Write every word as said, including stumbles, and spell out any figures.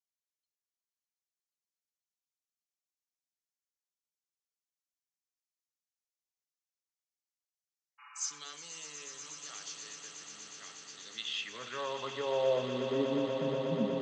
Sì, ma a me non piace, capisci? Voglio, voglio